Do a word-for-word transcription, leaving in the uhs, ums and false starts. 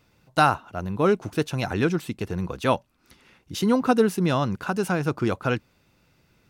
없다라는 걸 국세청에 알려줄 수 있게 되는 거죠. 신용카드를 쓰면 카드사에서 그 역할을